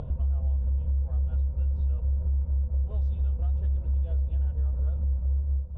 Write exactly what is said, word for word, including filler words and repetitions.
don't know how long it'll be before I mess with it. So we'll see though, but I'll check in with you guys again out here on the road.